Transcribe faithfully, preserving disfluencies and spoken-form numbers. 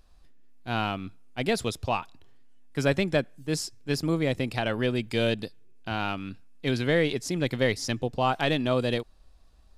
um, I guess, was plot. Because I think that this this movie, I think, had a really good. Um, it was a very. It seemed like a very simple plot. I didn't know that it